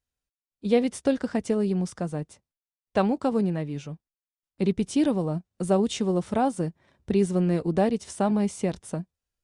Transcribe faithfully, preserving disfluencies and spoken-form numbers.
Я ведь столько хотела ему сказать. Тому, кого ненавижу. Репетировала, заучивала фразы, призванные ударить в самое сердце.